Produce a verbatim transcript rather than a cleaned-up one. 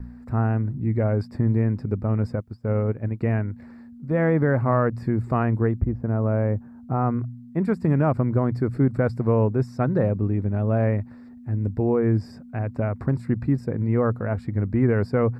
time you guys tuned in to the bonus episode. And again, very, very hard to find great pizza in L A. Um, interesting enough, I'm going to a food festival this Sunday, I believe, in L A, and the boys at uh, Prince Street Pizza in New York are actually going to be there. So